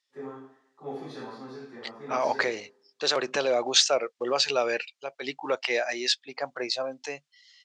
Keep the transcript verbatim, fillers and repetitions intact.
tema, cómo funciona más o menos el tema final Ah, es eso. okey. Entonces ahorita le va a gustar. Vuélvasela a ver la película, que ahí explican precisamente